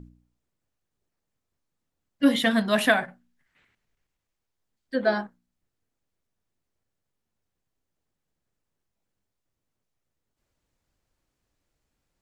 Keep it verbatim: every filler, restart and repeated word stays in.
对，省很多事儿。是的，